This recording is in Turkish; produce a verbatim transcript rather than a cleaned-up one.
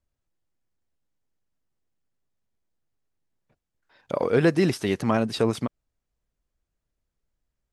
Ya öyle değil işte, yetimhanede çalışma